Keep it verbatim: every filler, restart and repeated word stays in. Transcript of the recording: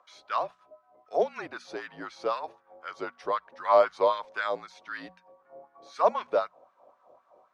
Stuff? Only to say to yourself as a truck drives off down the street, some of that